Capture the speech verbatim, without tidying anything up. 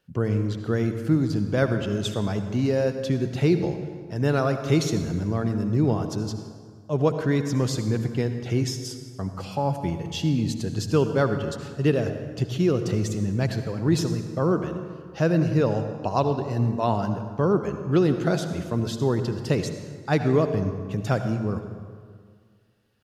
brings great foods and beverages from idea to the table. And then I like tasting them and learning the nuances of what creates the most significant tastes, from coffee to cheese to distilled beverages. I did a tequila tasting in Mexico, and recently bourbon. Heaven Hill Bottled in Bond bourbon really impressed me from the story to the taste. I grew up in Kentucky, where